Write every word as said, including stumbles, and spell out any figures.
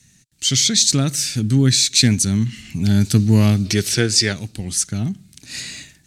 Przez sześć lat byłeś księdzem, to była diecezja opolska.